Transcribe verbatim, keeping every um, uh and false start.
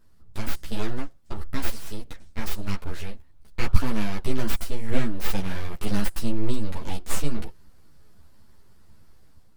Caspienne, au Pacifique, à son apogée, après la dynastie Yuan, c'est la dynastie Ming et Qing.